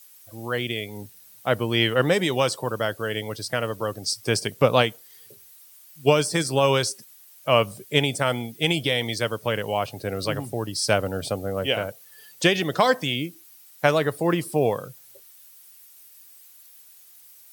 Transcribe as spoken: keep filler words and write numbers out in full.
rating, I believe, or maybe it was quarterback rating, which is kind of a broken statistic, but like was his lowest of any time, any game he's ever played at Washington. It was like mm-hmm. a forty-seven or something like yeah. that. J J McCarthy had like a forty-four.